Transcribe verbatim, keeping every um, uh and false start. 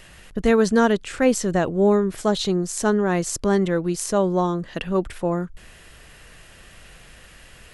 but there was not a trace of that warm, flushing sunrise splendor we so long had hoped for.